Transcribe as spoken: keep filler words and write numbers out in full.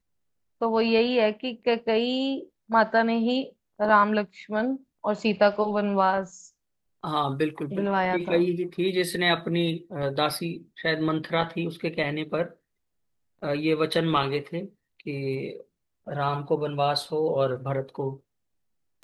तो वो यही है कि कई माता ने ही राम लक्ष्मण और सीता को वनवास हाँ बिल्कुल बिल्कुल, दिलवाया था। कैकेयी ही थी जिसने अपनी अ, दासी, शायद मंथरा थी, उसके कहने पर अ, ये वचन मांगे थे कि राम को वनवास हो और भरत को